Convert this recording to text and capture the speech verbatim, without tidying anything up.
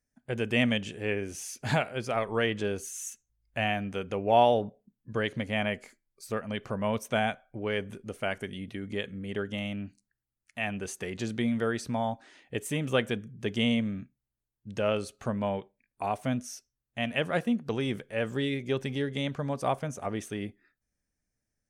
the damage is is outrageous, and the the wall break mechanic certainly promotes that, with the fact that you do get meter gain and the stages being very small. It seems like the the game does promote offense, and every, I think believe every Guilty Gear game promotes offense. Obviously,